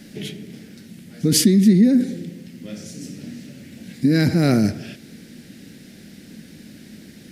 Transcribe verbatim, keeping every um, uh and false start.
Was sehen Sie hier? Ja.